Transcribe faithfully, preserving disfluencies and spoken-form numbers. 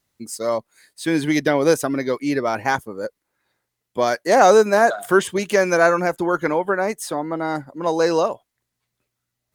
So as soon as we get done with this, I'm going to go eat about half of it. But yeah, other than that, first weekend that I don't have to work an overnight, so I'm gonna I'm gonna lay low.